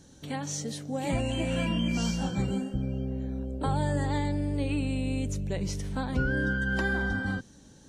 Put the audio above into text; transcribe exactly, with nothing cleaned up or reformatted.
Cash is weighing my heart. All I need's a place to find.